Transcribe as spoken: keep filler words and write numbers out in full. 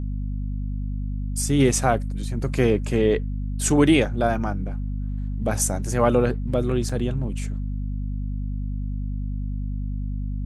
Sí, exacto. Yo siento que, que subiría la demanda bastante, se valora- valorizarían mucho.